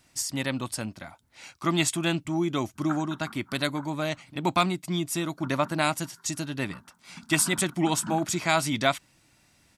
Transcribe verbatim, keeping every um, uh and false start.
směrem do centra. Kromě studentů jdou v průvodu taky pedagogové nebo pamětníci roku devatenáct set třicet devět. Těsně před půl osmou přichází dav